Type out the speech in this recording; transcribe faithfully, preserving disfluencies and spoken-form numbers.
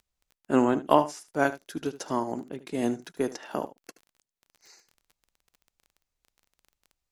and went off back to the town again to get help.